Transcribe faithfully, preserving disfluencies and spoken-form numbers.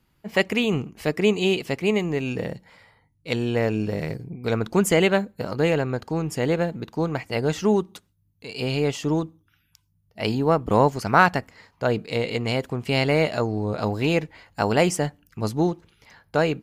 فاكرين فاكرين ايه فاكرين ان ال ال ال لما تكون سالبة القضية، لما تكون سالبة بتكون محتاجة شروط. ايه هي الشروط؟ ايوه برافو سمعتك. طيب ان هي تكون فيها لا او او غير او ليس، مظبوط. طيب